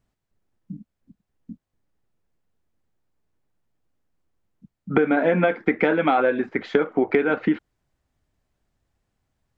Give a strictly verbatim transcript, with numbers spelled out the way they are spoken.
بما انك تتكلم على الاستكشاف وكده، في